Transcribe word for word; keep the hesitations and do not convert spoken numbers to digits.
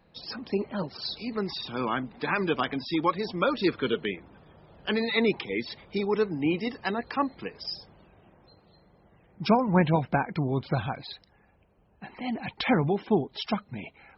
Something else. Even so, I'm damned if I can see what his motive could have been. And in any case, he would have needed an accomplice. John went off back towards the house. And then a terrible thought struck me,